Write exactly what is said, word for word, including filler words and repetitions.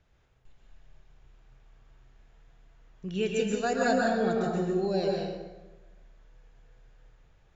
Я тебе говорю одно, а ты другое.